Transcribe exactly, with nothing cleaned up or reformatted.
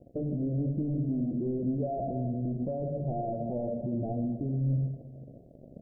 Community in the area in the first half of the nineteenth